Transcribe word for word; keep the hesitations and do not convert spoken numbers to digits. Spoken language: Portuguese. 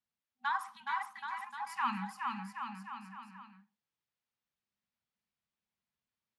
Nossa, que nossa, que funciona, funciona, funciona, funciona.